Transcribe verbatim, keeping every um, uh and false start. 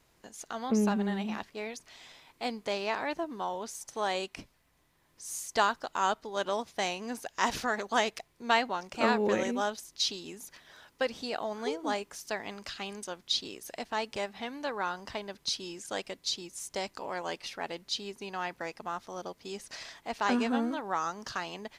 It's almost seven and a Mm-hmm. half years. And they are the most like stuck up little things ever. Like my one cat Oh really boy. loves cheese, but he only likes certain kinds of cheese. If I give him the wrong kind of cheese, like a cheese stick or like shredded cheese, you know, I break him off a little piece. If I give him Uh-huh. the wrong kind,